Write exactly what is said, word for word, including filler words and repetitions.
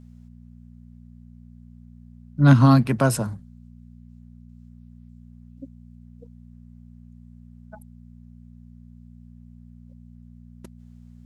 Ajá, ¿qué pasa?